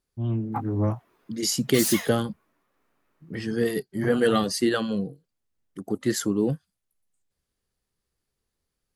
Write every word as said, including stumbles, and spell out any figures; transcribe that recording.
Hmm, je vois. D'ici quelques temps, je vais, je vais me lancer dans mon le côté solo.